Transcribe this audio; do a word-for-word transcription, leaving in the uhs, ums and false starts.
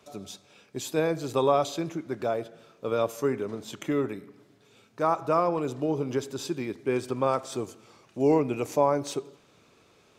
It stands as the last sentry at the gate of our freedom and security. Darwin is more than just a city. It bears the marks of war and the defiance